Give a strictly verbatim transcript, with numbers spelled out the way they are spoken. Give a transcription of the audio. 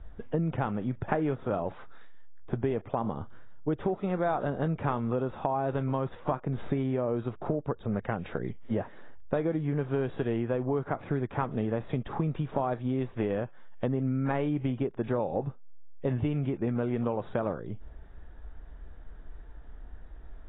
income that you pay yourself to be a plumber. We're talking about an income that is higher than most fucking C E Os of corporates in the country. Yeah. They go to university, they work up through the company, they spend twenty-five years there, and then maybe get the job, and then get their million dollar salary.